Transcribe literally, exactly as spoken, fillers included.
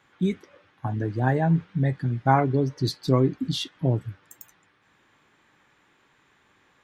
It and the giant Mecha Gargos destroy each other.